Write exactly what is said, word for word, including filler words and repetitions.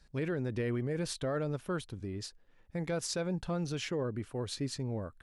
Later in the day we made a start on the first of these and got seven tons ashore before ceasing work.